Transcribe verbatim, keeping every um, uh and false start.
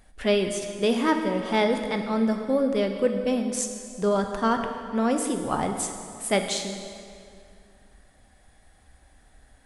Praised, they have their health, and on the whole they are good bairns, though a thought noisy whiles, said she.